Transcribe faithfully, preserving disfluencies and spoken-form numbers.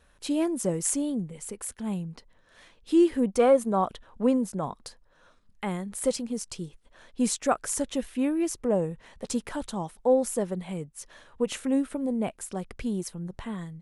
Chienzo, seeing this, exclaimed, "He who dares not, wins not," and, setting his teeth, he struck such a furious blow that he cut off all seven heads, which flew from the necks like peas from the pan.